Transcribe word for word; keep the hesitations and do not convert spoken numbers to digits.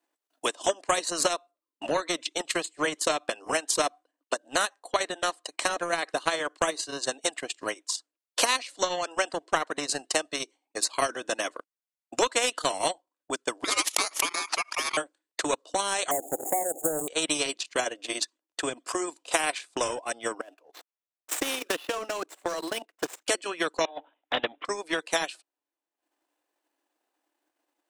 With home prices up, mortgage interest rates up, and rents up, but not quite enough to counteract the higher prices and interest rates, cash flow on rental properties in Tempe is harder than ever. Book a call with the Real Estate Financial Planner to apply our proprietary eighty-eight strategies to improve cash flow on your rentals. See the show notes for a link to schedule your call and improve your cash flow.